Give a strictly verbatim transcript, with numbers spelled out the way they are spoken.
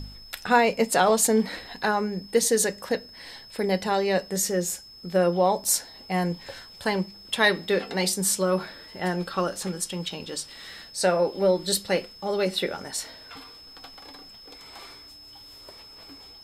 Hi, it's Allison. Um, this is a clip for Natalia. This is the waltz, and playing, try to do it nice and slow and call it some of the string changes. So we'll just play all the way through on this.